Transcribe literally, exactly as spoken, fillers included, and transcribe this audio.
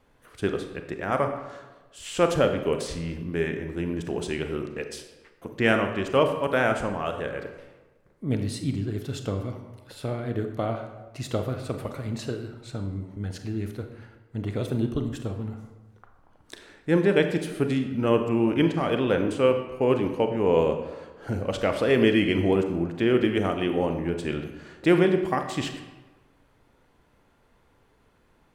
fortæller os, at det er der, så tør vi godt sige med en rimelig stor sikkerhed, at det er nok det stof, og der er så meget her af det. Men hvis I leder efter stoffer, så er det jo bare de stoffer, som folk har indtaget, som man skal lede efter. Men det kan også være nedbrydningsstofferne. Jamen det er rigtigt, fordi når du indtager et eller andet, så prøver din krop jo at, at skaffe sig af med det igen hurtigst muligt. Det er jo det, vi har lever og nyre til. Det er jo vældig praktisk.